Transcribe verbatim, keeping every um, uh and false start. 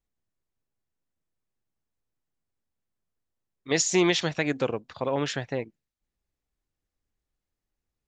ميسي مش محتاج يتدرب خلاص، هو مش محتاج.